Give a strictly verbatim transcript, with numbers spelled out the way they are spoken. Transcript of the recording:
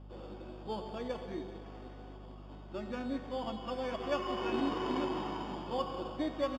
Bon, soyez plus. Donc il y a un effort, un travail à faire pour que nous sur votre détermination.